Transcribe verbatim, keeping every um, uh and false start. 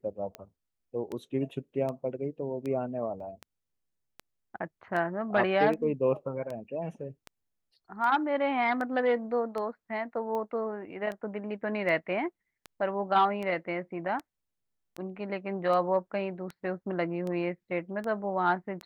कर रहा था, तो उसकी भी छुट्टियां पड़ गई तो वो भी आने वाला है। अच्छा, तो बढ़िया आपके है भी फिर कोई तो। दोस्त वगैरह हैं क्या ऐसे? हाँ मेरे हैं, मतलब एक दो दोस्त हैं, तो वो तो इधर तो दिल्ली तो नहीं रहते हैं, पर वो गांव ही रहते हैं सीधा। उनकी लेकिन जॉब वॉब कहीं दूसरे उसमें लगी हुई है स्टेट में, तो अब वो वहां से